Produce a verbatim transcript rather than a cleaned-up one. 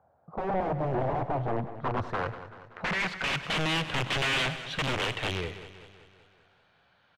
लोगोसे फरेस्ट गार्डफोरनि थांफानाया सोलिबाय थायो।